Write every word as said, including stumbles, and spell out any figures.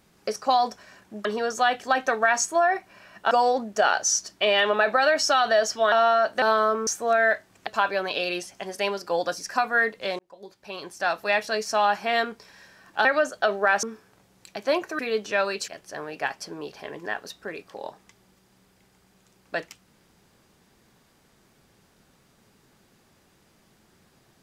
It's called, and he was like, like the wrestler, uh, Gold Dust. And when my brother saw this one, uh, the um, wrestler, popular in the eighties, and his name was Gold Dust. He's covered in gold paint and stuff. We actually saw him. Uh, there was a wrestler, I think, three to Joey Chits, and we got to meet him, and that was pretty cool. But